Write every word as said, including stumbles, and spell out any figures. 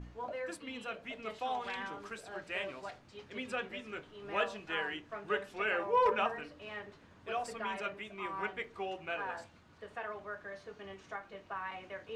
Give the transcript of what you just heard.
Will there this means I've beaten the fallen angel, Christopher Daniels. It means I've beaten the legendary um, Ric Flair. Woo, nothing. And it also means I've beaten the Olympic on, gold medalist. Uh, the federal workers who've been instructed by their